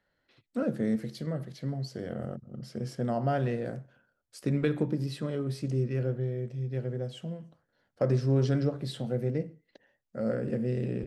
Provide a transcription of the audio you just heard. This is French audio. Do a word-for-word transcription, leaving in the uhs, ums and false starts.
Ouais, effe- effectivement, effectivement, c'est euh, c'est c'est normal et euh, c'était une belle compétition. Il y a eu aussi des, des, révé- des- des révélations, enfin des joueurs, jeunes joueurs qui se sont révélés. Euh, il y avait